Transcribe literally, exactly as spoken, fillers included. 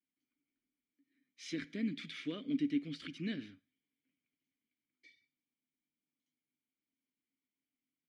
Certaines, toutefois, ont été construites neuves.